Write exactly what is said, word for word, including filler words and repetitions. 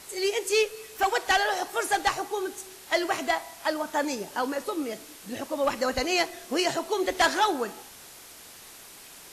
سيري انت فوتت على روحك فرصه بتاع حكومه الوحده الوطنيه او ما سميت بالحكومه وحده وطنيه، وهي حكومه التغول.